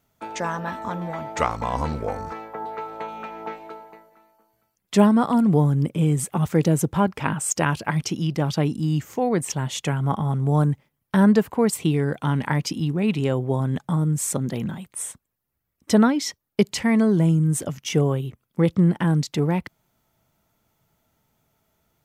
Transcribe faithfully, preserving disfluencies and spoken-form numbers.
Drama on One. Drama on One. Drama on One is offered as a podcast at rte.ie forward slash drama on one and of course here on R T E Radio one on Sunday nights. Tonight, Eternal Lanes of Joy, written and directed